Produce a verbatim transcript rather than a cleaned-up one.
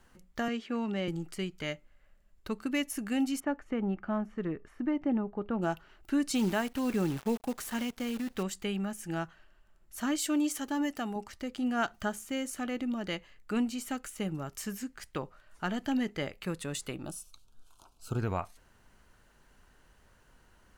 撤退表明について、特別軍事作戦に関するすべてのことがプーチン大統領に報告されているとしていますが、最初に定めた目的が達成されるまで軍事作戦は続くと改めて強調しています。それでは